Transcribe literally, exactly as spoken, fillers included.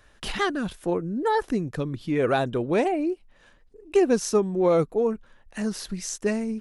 cannot for nothing come here and away. Give us some work, or else we stay